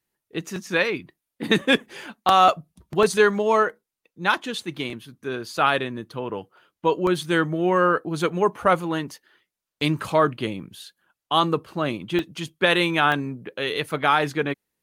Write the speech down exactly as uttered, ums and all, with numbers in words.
It's insane. uh, was there more, not just the games, the side and the total, but was there more, was it more prevalent in card games, on the plane, just, just betting on if a guy's going to